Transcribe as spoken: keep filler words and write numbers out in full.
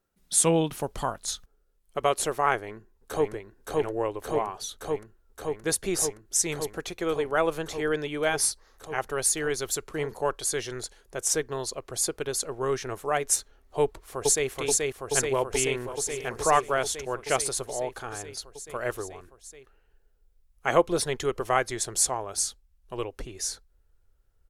sold for parts, about surviving, coping, coping in a world of coping, loss. Coping, coping. This piece coping, seems coping, particularly coping, relevant coping, here in the U S coping, after a series of Supreme Court decisions that signals a precipitous erosion of rights, hope for hope safety, for safe, and safe, well-being, safe, and progress safe, toward justice safe, of all safe, kinds safe, for everyone. I hope listening to it provides you some solace, a little peace.